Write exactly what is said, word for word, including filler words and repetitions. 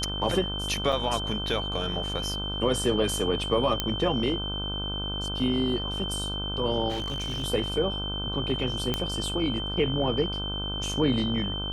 En fait, tu peux avoir un counter quand même en face. Ouais, c'est vrai, c'est vrai. Tu peux avoir un counter, mais ce qui est. En fait, dans... quand tu joues Cypher, ou quand quelqu'un joue Cypher, c'est soit il est très bon avec, soit il est nul.